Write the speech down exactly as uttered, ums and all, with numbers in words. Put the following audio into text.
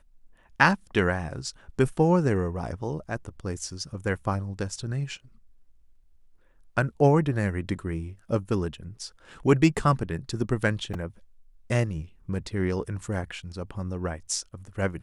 after as before their arrival at the places of their final destination. An ordinary degree of vigilance would be competent to the prevention of any material infractions upon the rights of the revenue.